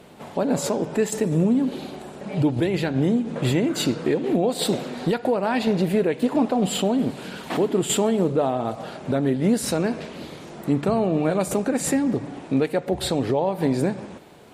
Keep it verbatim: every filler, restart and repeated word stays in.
Olha só o testemunho do Benjamin. Gente, é um moço. E a coragem de vir aqui contar um sonho. Outro sonho da, da Melissa, né? Então, elas estão crescendo. Daqui a pouco são jovens, né?